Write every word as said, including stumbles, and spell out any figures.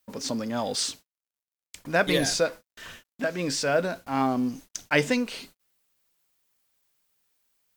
with something else. That being yeah. said, that being said, um, I think